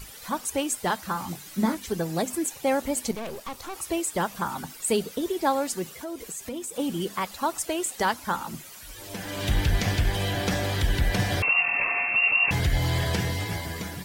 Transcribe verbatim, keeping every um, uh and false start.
Talkspace dot com. Match with a licensed therapist today at Talkspace dot com. Save eighty dollars with code space eighty at Talkspace dot com.